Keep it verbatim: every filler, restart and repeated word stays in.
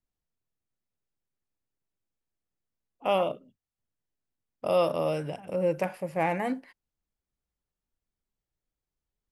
اه اه اه لا تحفة فعلا.